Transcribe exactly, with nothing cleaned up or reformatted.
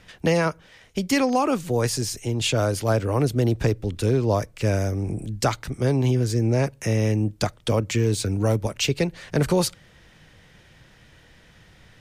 Now, he did a lot of voices in shows later on, as many people do, like um, Duckman, he was in that, and Duck Dodgers and Robot Chicken. And, of course,